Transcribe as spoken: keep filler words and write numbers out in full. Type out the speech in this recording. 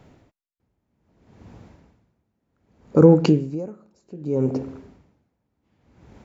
руки вверх студент